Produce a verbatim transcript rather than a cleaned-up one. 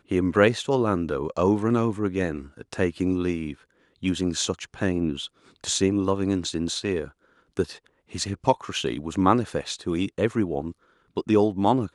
He embraced Orlando over and over again at taking leave, using such pains to seem loving and sincere that his hypocrisy was manifest to everyone but the old monarch,